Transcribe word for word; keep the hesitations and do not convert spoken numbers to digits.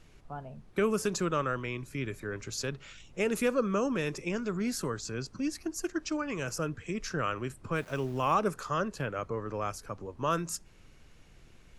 Funny. Go listen to it on our main feed if you're interested. And if you have a moment and the resources, please consider joining us on Patreon. We've put a lot of content up over the last couple of months.